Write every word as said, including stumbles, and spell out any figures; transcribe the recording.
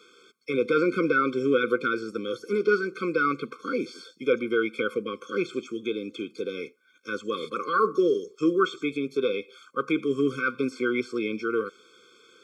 And it doesn't come down to who advertises the most, and it doesn't come down to price. You got to be very careful about price, which we'll get into today as well. But our goal, who we're speaking today, are people who have been seriously injured or